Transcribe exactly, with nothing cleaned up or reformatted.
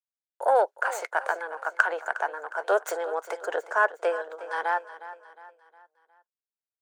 を貸方なのか借方なのかどっちに持ってくるかっていうのを習